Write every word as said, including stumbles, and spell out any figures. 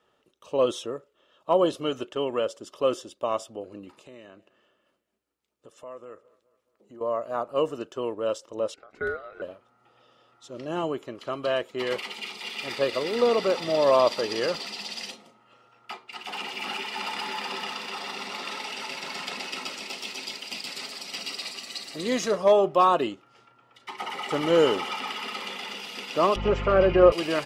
closer. Always move the tool rest as close as possible when you can. The farther you are out over the tool rest, the less you have. So now we can come back here and take a little bit more off of here. And use your whole body to move. Don't just try to do it with your